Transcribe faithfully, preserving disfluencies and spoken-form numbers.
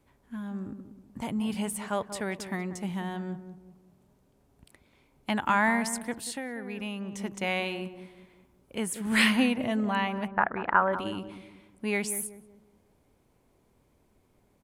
um, that need his help to return to him. And our scripture reading today is right in line with that reality. We are